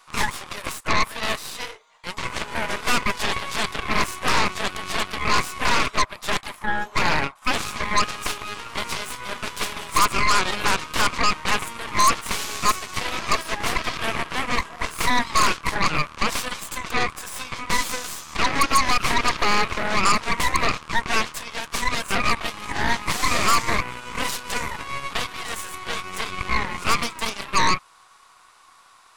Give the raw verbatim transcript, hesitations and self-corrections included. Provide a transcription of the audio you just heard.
You should get a star for that shit, and you can learn a lot by checking, checking my style, checking, checking my style. Y'all been checking for a while. Fresh and Martin, bitches in bikinis. I'm a lot of lot of top rock, that's the Martin. I'm the king of the world, never never who is on my corner. My shit's too dope to see you losers. No one on my corner, bad boy. I'm a ruler. Go back to your tuners, and I'll make you all cooler. I'm a rich dude. Maybe this is big dick moves. I be thinking on.